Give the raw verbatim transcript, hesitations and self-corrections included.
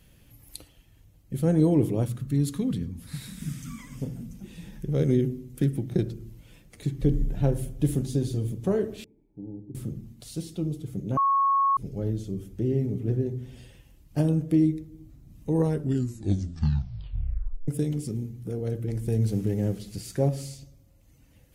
If only all of life could be as cordial. If only people could, could could have differences of approach, different systems, different narratives, different ways of being, of living, and be all right with things and their way of being things and being able to discuss